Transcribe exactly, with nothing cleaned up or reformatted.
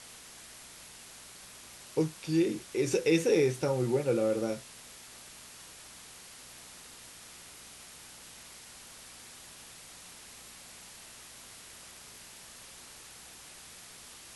Ok, ese, ese está muy bueno, la verdad.